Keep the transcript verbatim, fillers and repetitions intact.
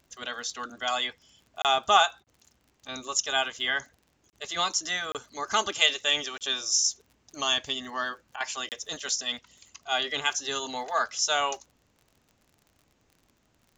to whatever is stored in value. Uh, but, and let's get out of here. If you want to do more complicated things, which is, in my opinion, where it actually gets interesting, uh, you're going to have to do a little more work. So,